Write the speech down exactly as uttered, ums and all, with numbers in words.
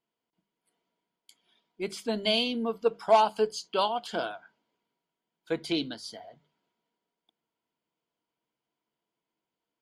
"It's the name of the Prophet's daughter," Fatima said.